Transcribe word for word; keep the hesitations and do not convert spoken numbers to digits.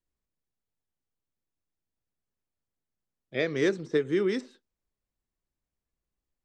É mesmo? Você viu isso?